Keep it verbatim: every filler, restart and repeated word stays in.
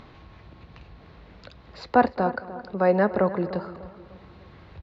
спартак война проклятых